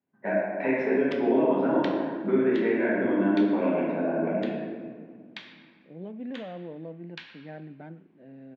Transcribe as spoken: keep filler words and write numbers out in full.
Ya, tek sebep bu olamaz ama böyle şeyler de önemli parametreler bence. Olabilir abi, olabilir. Yani ben